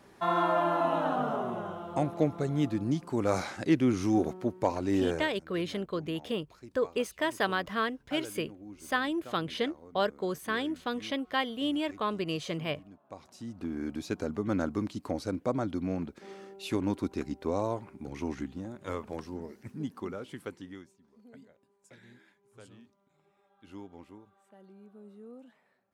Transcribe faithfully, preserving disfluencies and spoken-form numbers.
En compagnie de Nicolas et de Jour pour parler theta equation को देखें तो इसका समाधान फिर से साइन फंक्शन और कोसाइन फंक्शन का लीनियर कॉम्बिनेशन है। Partie de, de cet album, un album qui concerne pas mal de monde sur notre territoire. Bonjour Julien, euh, bonjour Nicolas, je suis fatigué aussi. Oui. Salut. Salut. Jour, bonjour. Salut, bonjour.